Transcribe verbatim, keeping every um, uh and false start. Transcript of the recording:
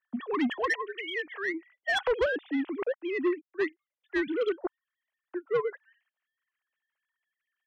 twenty twenty was an entry. After last season was the industry. There's another question coming.